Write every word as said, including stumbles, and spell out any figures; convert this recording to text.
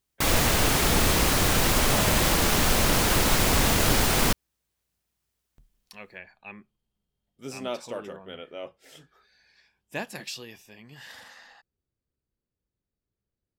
Okay, I'm... This is I'm not totally Star Trek wrong. Minute, though. That's actually a thing.